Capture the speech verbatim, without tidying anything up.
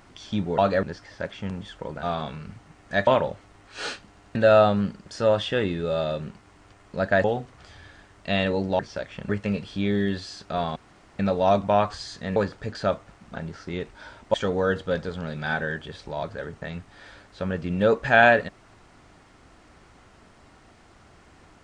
keyboard. Log in this section. You scroll down. Um, X-Model. And um, so I'll show you. Um, like I told, and it will log this section. Everything it hears um, in the log box, and it always picks up and you see it. Extra words, but it doesn't really matter. It just logs everything. So I'm gonna do Notepad.